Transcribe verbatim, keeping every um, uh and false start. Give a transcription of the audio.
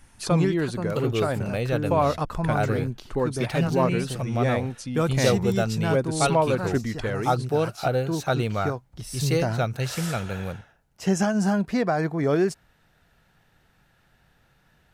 some years ago in China, far upcountry towards the headwaters of the Yangtze Kiang, where the smaller tributaries 악볼 아르 살리마 이세 잔타이 심랑등문 재산상 피해 말고 열